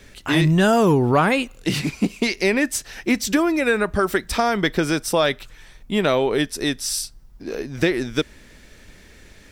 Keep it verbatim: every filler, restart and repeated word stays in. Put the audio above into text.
I know, right? And it's it's doing it in a perfect time because it's like, you know, it's it's the the